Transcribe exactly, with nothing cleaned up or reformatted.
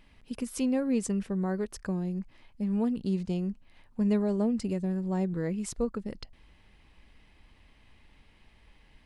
He could see no reason for Margaret's going, and one evening, when they were alone together in the library, he spoke of it.